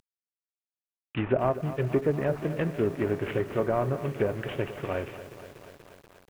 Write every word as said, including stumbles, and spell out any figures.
Diese Arten entwickeln erst im Endwirt ihre Geschlechtsorgane und werden geschlechtsreif.